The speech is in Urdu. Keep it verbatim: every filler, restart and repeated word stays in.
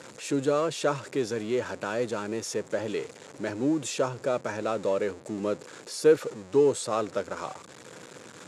شجاع شاہ کے ذریعے ہٹائے جانے سے پہلے محمود شاہ کا پہلا دور حکومت صرف دو سال تک رہا۔